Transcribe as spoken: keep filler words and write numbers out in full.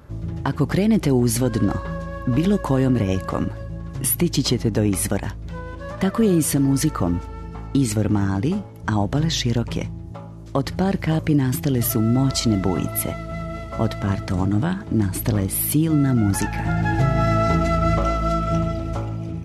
Ako krenete uzvodno, bilo kojom rekom, stići ćete do izvora. Tako je i sa muzikom. Izvor mali, a obale široke. Od par kapi nastale su moćne bujice. Od par tonova nastala je silna muzika.